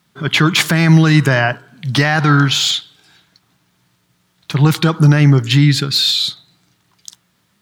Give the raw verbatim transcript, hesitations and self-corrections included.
a church family that gathers to lift up the name of Jesus.